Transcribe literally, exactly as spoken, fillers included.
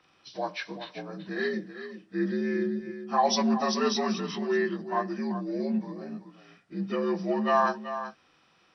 esporte que eu comentei, ele causa muitas lesões no joelho, no quadril, no ombro, né? Então eu vou na,